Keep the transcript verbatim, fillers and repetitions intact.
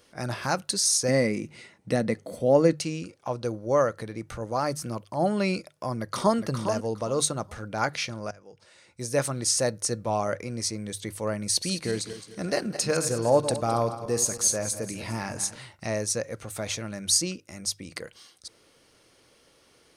And I have to say that the quality of the work that he provides, not only on the content the con level, but also on a production level, is definitely sets a bar in this industry for any speakers, and then tells a lot about the success that he has as a professional M C and speaker.